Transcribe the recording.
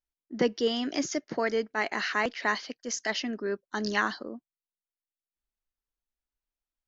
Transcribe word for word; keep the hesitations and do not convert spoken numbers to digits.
The game is supported by a high traffic discussion group on Yahoo!